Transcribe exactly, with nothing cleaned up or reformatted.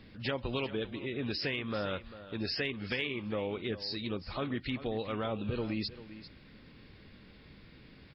jump a little bit in the same uh, in the same vein, though. It's, you know, hungry people around the Middle East